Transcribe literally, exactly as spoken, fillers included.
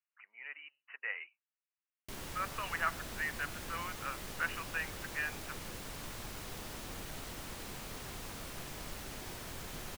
community today. So that's all we have for today's episode. Uh, special thanks again to